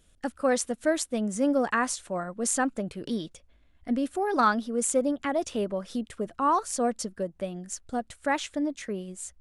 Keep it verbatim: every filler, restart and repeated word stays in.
Of course, the first thing Zingle asked for was something to eat, and before long he was sitting at a table heaped with all sorts of good things plucked fresh from the trees.